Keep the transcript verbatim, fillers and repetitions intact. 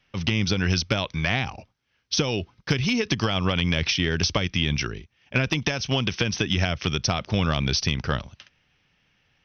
of games under his belt now. So could he hit the ground running next year despite the injury? And I think that's one defense that you have for the top corner on this team currently.